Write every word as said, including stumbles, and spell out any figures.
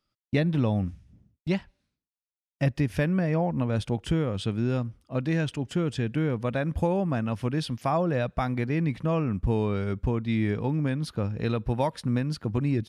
janteloven. Ja. At det fandme er i orden at være struktør og så videre. Og det her struktør til at dø, hvordan prøver man at få det som faglærer banket ind i knolden på, øh, på de unge mennesker, eller på voksne mennesker på